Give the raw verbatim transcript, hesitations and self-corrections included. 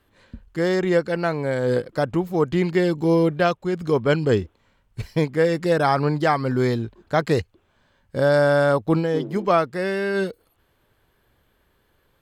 ke rie kanang ka two fourteen ke go da kwet go ben bay ke ke ranun jam lwel kake kun juba ke